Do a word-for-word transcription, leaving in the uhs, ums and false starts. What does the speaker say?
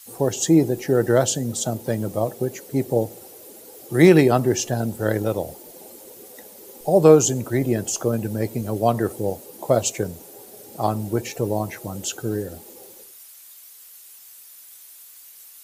foresee that you're addressing something about which people really understand very little. All those ingredients go into making a wonderful question on which to launch one's career.